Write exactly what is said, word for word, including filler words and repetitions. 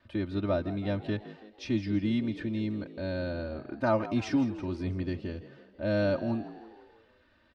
توی اپیزود بعدی میگم که چه جوری میتونیم در واقع ایشون توضیح میده که اون